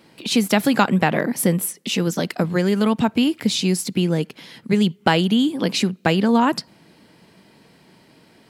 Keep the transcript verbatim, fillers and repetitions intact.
she's definitely gotten better since she was like a really little puppy, because she used to be like really bitey, like she would bite a lot.